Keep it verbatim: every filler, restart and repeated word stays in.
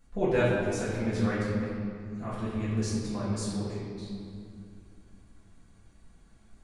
Poor devil, he said commiseratingly, after he had listened to my misfortunes.